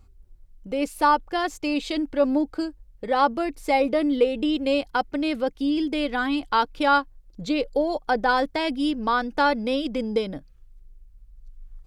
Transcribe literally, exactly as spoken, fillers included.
दे साबका स्टेशन प्रमुख Robert Seldon lady ने अपने वकील दे राहें आखेआ जे ओह् अदालतै गी मानता नेईं दिंदे न।